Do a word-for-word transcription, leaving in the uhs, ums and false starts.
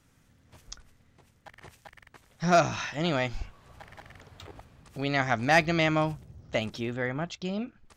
Anyway, we now have magnum ammo. Thank you very much, game.